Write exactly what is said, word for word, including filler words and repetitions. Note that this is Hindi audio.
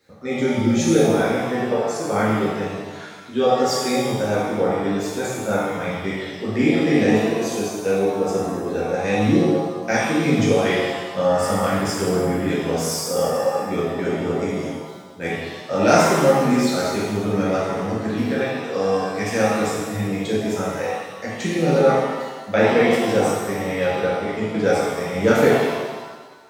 अपनी जो यूजुअल एनवायरनमेंट है उससे बाहर निकलते हैं, तो जो आपका स्ट्रेन होता है आपकी बॉडी पे, जो स्ट्रेस होता है आपके माइंड पे, वो डे टू डे लाइफ में स्ट्रेस होता है वो थोड़ा सा दूर हो जाता है, and you actually enjoy some undiscovered beauty across your your your area, right. Last but not least आज के फोटो में बात करूँगा रिकनेक्ट कैसे आप कर सकते हैं नेचर के साथ है। एक्चुअली अगर आप बाइक राइड्स पे जा सकते हैं या फिर आप पिकनिक पे जा सकते हैं या फिर